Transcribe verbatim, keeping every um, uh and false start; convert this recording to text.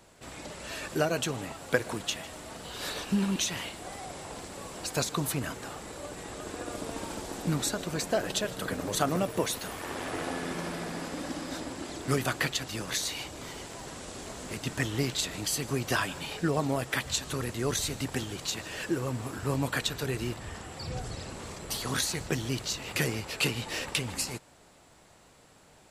La ragione per cui c'è non c'è. Sta sconfinando. Non sa dove stare, certo che non lo sa, non ha posto. Lui va a caccia di orsi e di pellicce, insegue i daini. L'uomo è cacciatore di orsi e di pellicce. L'uomo, l'uomo cacciatore di... di orsi e pellicce che, che, che insegue...